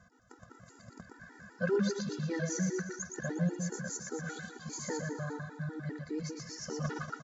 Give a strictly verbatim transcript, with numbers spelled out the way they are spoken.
Русский язык, страница сто шестьдесят два, номер двести сорок.